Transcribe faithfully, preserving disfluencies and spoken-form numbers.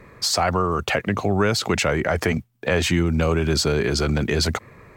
cyber or technical risk, which I, I think, as you noted, is a is an is a